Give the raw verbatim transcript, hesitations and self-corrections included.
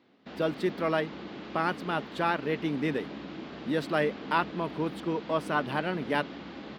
चलचित्रलाई पाँचमा चार रेटिङ दिँदै यसलाई आत्मखोजको असाधारण यात